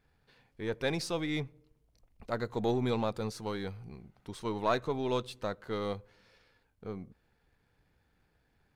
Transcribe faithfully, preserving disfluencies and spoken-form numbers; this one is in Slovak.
je tenisový, tak ako Bohumil má ten svoj, tú svoju vlajkovú loď, tak